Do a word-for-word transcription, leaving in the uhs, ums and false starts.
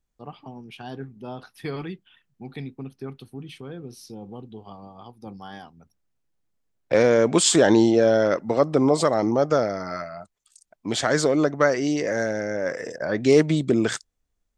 صراحة مش عارف ده اختياري. ممكن يكون اختيار طفولي شوية، بس برضه ه- هفضل معاه عامة. آه، بص يعني آه، بغض النظر عن مدى، مش عايز اقول لك بقى ايه آه، اعجابي